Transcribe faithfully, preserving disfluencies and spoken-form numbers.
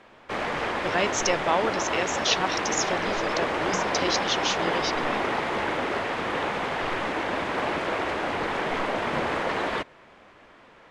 Bereits der Bau des ersten Schachtes verlief unter großen technischen Schwierigkeiten.